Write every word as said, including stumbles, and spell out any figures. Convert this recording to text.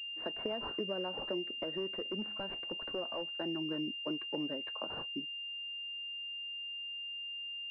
Verkehrsüberlastung, erhöhte Infrastrukturaufwendungen und Umweltkosten.